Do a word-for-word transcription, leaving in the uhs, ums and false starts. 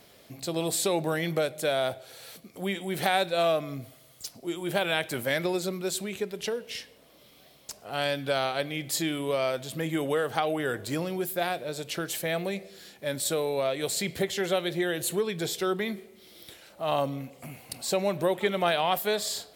It's a little sobering, but uh, we, we've had um, we, we've had an act of vandalism this week at the church, and uh, I need to uh, just make you aware of how we are dealing with that as a church family. And so uh, you'll see pictures of it here. It's really disturbing. Um, someone broke into my office